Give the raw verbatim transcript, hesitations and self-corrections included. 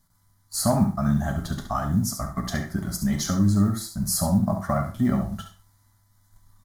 Some uninhabited islands are protected as nature reserves and some are privately owned.